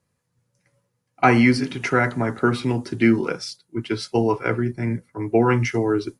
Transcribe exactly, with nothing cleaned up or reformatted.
I use it to track my personal to-do list, which is full of everything from boring chores